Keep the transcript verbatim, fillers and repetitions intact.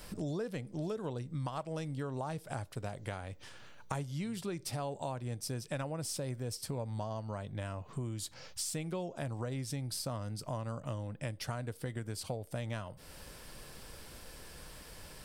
living, literally modeling your life after that guy. I usually tell audiences, and I want to say this to a mom right now who's single and raising sons on her own and trying to figure this whole thing out.